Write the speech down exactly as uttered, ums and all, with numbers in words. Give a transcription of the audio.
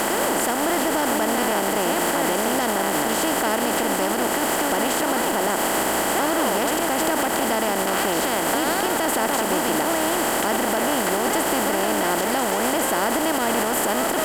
ಸಮೃದ್ಧವಾಗಿ ಬಂದಿದೆ ಅಂದರೆ ಅದೆಲ್ಲ ನಮ್ಮ ಕೃಷಿ ಕಾರ್ಮಿಕರ ಬೆವರು ಪರಿಶ್ರಮದ ಫಲ. ಅವರು ಎಷ್ಟು ಕಷ್ಟಪಟ್ಟಿದ್ದಾರೆ ಅನ್ನೋಕ್ಕೆ ಇದಕ್ಕಿಂತ ಸಾಕ್ಷಿ ಬೇಕಿಲ್ಲ. ಅದ್ರ ಬಗ್ಗೆ ಯೋಚಿಸ್ತಿದ್ರೆ ನಾವೆಲ್ಲ ಒಳ್ಳೆ ಸಾಧನೆ ಮಾಡಿರೋ ಸಂತೃಪ್ತಿ